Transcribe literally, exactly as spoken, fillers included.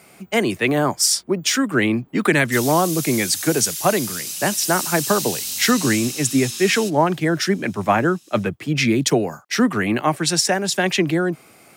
anything else. With TruGreen, you can have your lawn looking as good as a putting green. That's not hyperbole. TruGreen is the official lawn care treatment provider of the P G A Tour. TruGreen offers a satisfaction guarantee.